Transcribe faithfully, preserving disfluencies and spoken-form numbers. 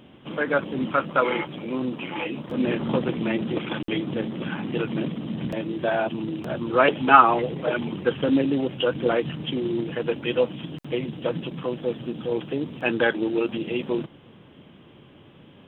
Ragazzi in passed away June on a COVID nineteen related illness. And um, um, right now, um, the family would just like to have a bit of space just to process this whole thing, and that we will be able